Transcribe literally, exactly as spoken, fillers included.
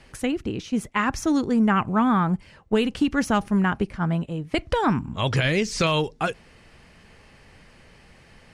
safety. She's absolutely not wrong. Way to keep herself from not becoming a victim. Okay, so... Uh-